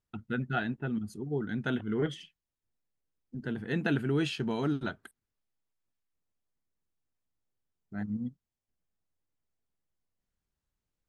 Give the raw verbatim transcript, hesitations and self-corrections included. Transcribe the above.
بس انت انت المسؤول، انت اللي في الوش. انت اللي في... انت اللي في الوش بقول لك. فاهمني؟